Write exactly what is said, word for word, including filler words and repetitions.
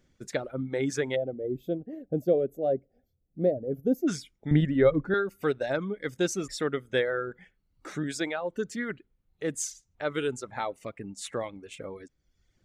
It's got amazing animation. And so it's like, man, if this is mediocre for them, if this is sort of their cruising altitude, it's evidence of how fucking strong the show is.